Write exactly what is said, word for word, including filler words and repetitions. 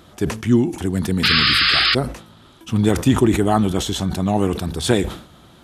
più frequentemente modificata. Sono gli articoli che vanno da sessantanove all'ottantasei.